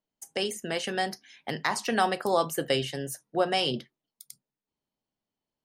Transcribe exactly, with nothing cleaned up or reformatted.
space measurement and astronomical observations were made.